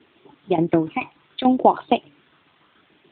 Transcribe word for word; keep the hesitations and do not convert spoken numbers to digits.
印度式、中國式